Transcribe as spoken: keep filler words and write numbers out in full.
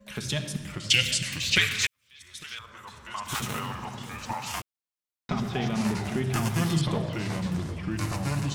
Christiansen. Christiansen. Christiansen. Samtalerne med The Street Council. Samtalerne med The Street Council.